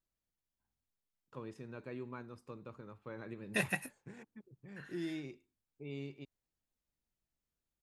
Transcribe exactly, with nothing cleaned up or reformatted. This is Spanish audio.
como diciendo acá hay humanos tontos que nos pueden alimentar. Y, y,